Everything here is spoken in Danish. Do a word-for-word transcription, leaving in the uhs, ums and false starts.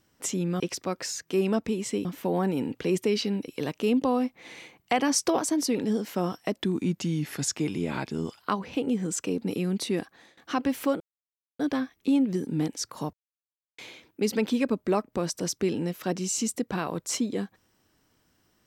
timer Xbox Gamer P C foran en PlayStation eller Game Boy, er der stor sandsynlighed for, at du i de forskelligartede afhængighedsskabende eventyr har befundet dig i en hvid mands krop. Hvis man kigger på blockbuster-spillene fra de sidste par årtier,